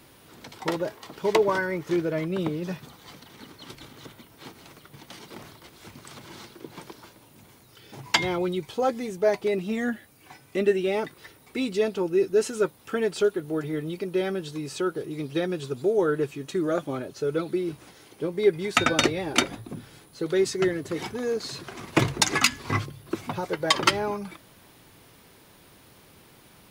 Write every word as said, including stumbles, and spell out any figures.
pull the, pull the wiring through that I need. Now when you plug these back in here into the amp, be gentle. This is a printed circuit board here, and you can damage the circuit. You can damage the board if you're too rough on it. So don't be don't be abusive on the amp. So basically, you're going to take this, pop it back down,